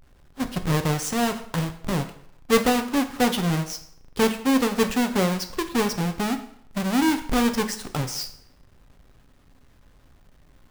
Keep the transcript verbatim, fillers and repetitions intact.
Occupy thyself, I beg, with thy Greek regiments. Get rid of the Druva as quickly as may be, and leave politics to us.